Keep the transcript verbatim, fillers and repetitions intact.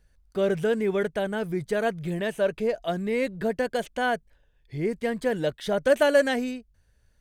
कर्ज निवडताना विचारात घेण्यासारखे अनेक घटक असतात हे त्यांच्या लक्षातच आलं नाही.